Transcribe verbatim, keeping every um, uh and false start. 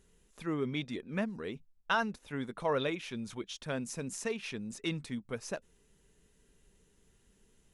through immediate memory, and through the correlations which turn sensations into perception.